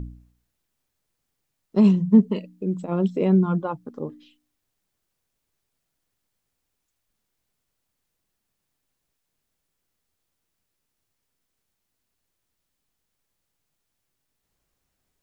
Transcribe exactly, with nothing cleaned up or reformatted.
انت عملت ايه النهارده على الفطار؟